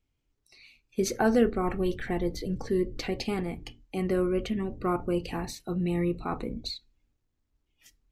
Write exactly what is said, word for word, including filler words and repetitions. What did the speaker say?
His other Broadway credits include "Titanic" and the original Broadway cast of "Mary Poppins".